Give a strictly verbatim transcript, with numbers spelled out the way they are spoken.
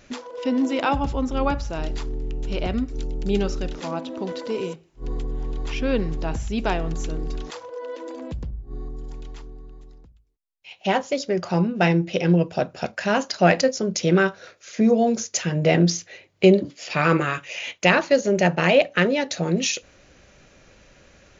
finden Sie auch auf unserer Website p m Bindestrich report punkt d e. Schön, dass Sie bei uns sind. Herzlich willkommen beim P M Report Podcast, heute zum Thema Führungstandems in Pharma. Dafür sind dabei Anja Tonsch